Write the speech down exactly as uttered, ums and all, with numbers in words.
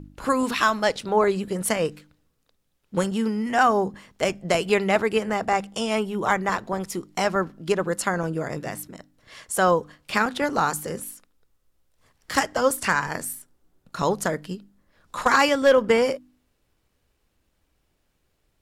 prove how much more you can take when you know that, that you're never getting that back and you are not going to ever get a return on your investment. So count your losses, cut those ties, cold turkey, cry a little bit,